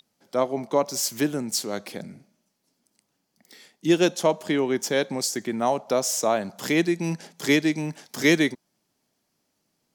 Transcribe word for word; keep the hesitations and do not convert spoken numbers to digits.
darum, Gottes Willen zu erkennen. Ihre Top-Priorität musste genau das sein. Predigen, predigen, predigen.